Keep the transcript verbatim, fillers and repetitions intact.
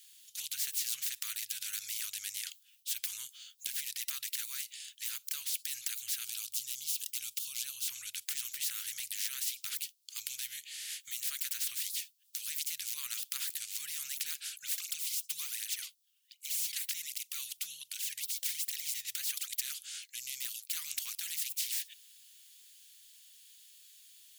au cours de cette saison fait parler d'eux de la meilleure des manières. Cependant, depuis le départ de Kawhi, les Raptors peinent à conserver leur dynamisme et le projet ressemble de plus en plus à un remake du Jurassic Park. Un bon début, mais une fin catastrophique. Pour éviter de voir leur parc voler en éclats, le front office doit réagir. Et si la clé n'était pas autour de celui qui cristallise les débats sur Twitter, le numéro quarante-trois de l'effectif,